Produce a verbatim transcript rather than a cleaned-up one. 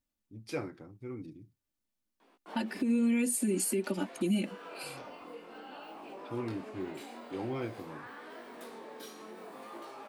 있지 않을까요? 새로운 일이. 아, 그럴 수 있을 것 같긴 해요. 저는 그 영화에서